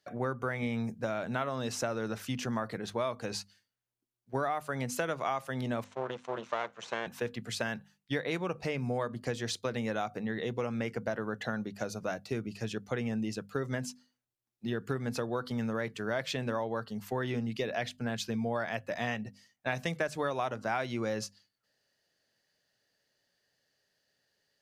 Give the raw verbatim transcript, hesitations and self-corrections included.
we're bringing the not only the seller, the future market as well, because we're offering, instead of offering, you know, forty, forty-five percent, fifty percent, you're able to pay more because you're splitting it up, and you're able to make a better return because of that too, because you're putting in these improvements. Your improvements are working in the right direction. They're all working for you, and you get exponentially more at the end. And I think that's where a lot of value is.